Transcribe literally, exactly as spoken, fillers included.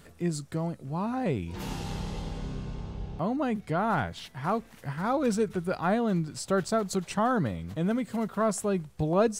is going... Why? Oh my gosh. How how is it that the island starts out so charming? And then we come across like blood